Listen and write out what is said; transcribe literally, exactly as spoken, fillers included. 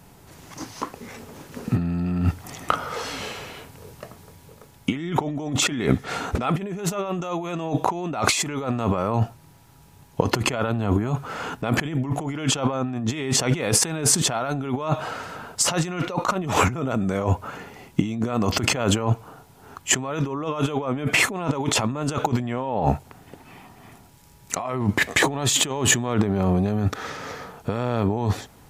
음, 천칠 님, 남편이 회사 간다고 해놓고 낚시를 갔나 봐요. 어떻게 알았냐고요? 남편이 물고기를 잡았는지 자기 에스엔에스 자랑 글과 사진을 떡하니 올려놨네요. 이 인간 어떻게 하죠? 주말에 놀러 가자고 하면 피곤하다고 잠만 잤거든요. 아유, 피, 피곤하시죠? 주말 되면. 왜냐면, 에, 뭐,